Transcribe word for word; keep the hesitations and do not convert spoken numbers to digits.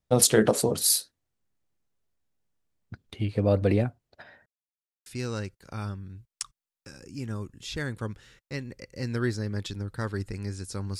State of source. ठीक है, बहुत बढ़िया। feel like um uh, you know sharing from and and the reason I mentioned the recovery thing is it's almost